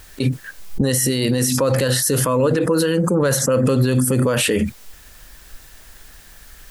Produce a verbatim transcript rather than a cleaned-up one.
nesse, nesse podcast que você falou, e depois a gente conversa para eu dizer o que foi que eu achei.